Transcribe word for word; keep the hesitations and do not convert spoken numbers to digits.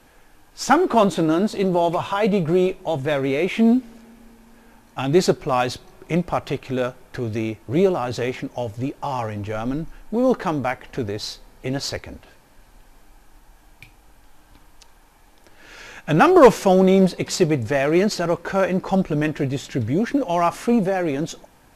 Some consonants involve a high degree of variation, and this applies in particular to the realization of the R in German. We will come back to this in a second. A number of phonemes exhibit variants that occur in complementary distribution or are free variants